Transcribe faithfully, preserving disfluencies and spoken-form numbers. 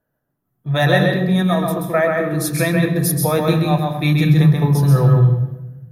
Valentinian also tried to restrain the despoiling of pagan temples in Rome.